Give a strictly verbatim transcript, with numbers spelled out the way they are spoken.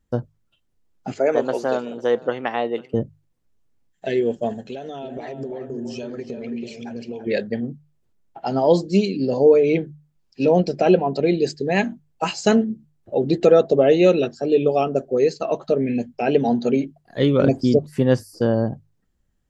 افهمك مثلا زي ابراهيم عادل كده. ايوه فاهمك. لا انا بحب برضه الجي امريكان انجلش والحاجات اللي هو بيقدمها. انا قصدي اللي هو ايه، اللي هو انت تتعلم عن طريق الاستماع احسن، او دي الطريقه الطبيعيه اللي هتخلي اللغه عندك كويسه اكتر من انك تتعلم عن طريق ايوه انك اكيد. تست... في ناس